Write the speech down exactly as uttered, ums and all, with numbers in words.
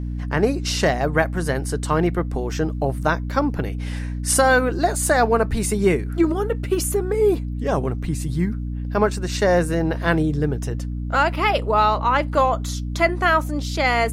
and each share represents a tiny proportion of that company. So let's say I want a piece of you. You want a piece of me? Yeah, I want a piece of you. How much are the shares in Annie Limited? Okay, well, I've got ten thousand shares